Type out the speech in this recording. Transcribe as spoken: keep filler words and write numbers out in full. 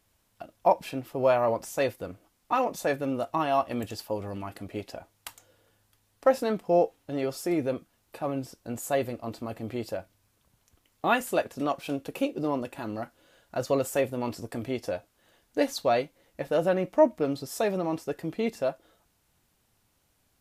an option for where I want to save them. I want to save them in the I R images folder on my computer. Press an import and you'll see them coming and saving onto my computer. I selected an option to keep them on the camera as well as save them onto the computer. This way, if there's any problems with saving them onto the computer,